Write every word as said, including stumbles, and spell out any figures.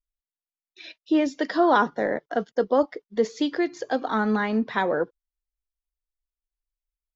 He is the co-author of the book The Secrets of Online Power.